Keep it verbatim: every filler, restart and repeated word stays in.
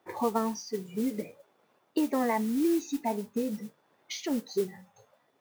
province du Hubei et dans la municipalité de Chongqing.